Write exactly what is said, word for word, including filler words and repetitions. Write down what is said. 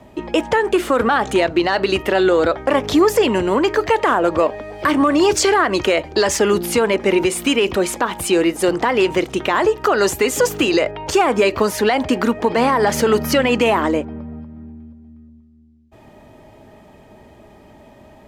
e tanti formati abbinabili tra loro, racchiusi in un unico catalogo. Armonie Ceramiche, la soluzione per rivestire i tuoi spazi orizzontali e verticali con lo stesso stile. Chiedi ai consulenti Gruppo Bea la soluzione ideale.